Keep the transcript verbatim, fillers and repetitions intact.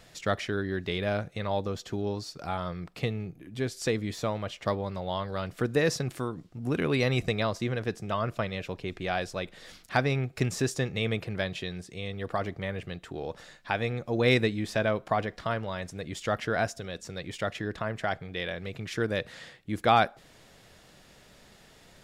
structure your data in all those tools um, can just save you so much trouble in the long run for this and for literally anything else, even if it's non-financial K P Is, like having consistent naming conventions in your project management tool, having a way that you set out project timelines and that you structure estimates and that you structure your time tracking data, and making sure that you've got